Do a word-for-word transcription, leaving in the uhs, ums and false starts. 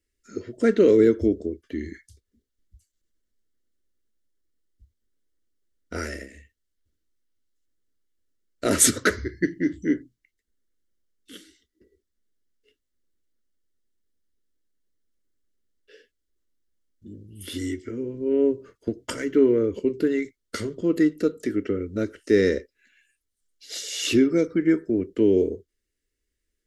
北海道は親孝行っていう。はい。あ、そっか。自分、北海道は本当に観光で行ったってことはなくて、修学旅行と